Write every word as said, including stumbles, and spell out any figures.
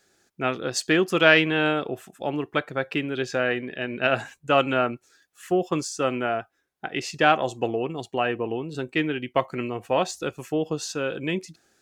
naar uh, speelterreinen of, of andere plekken waar kinderen zijn. En uh, dan um, vervolgens dan, uh, nou, is hij daar als ballon, als blije ballon. Dus dan kinderen die pakken hem dan vast. En vervolgens uh, neemt hij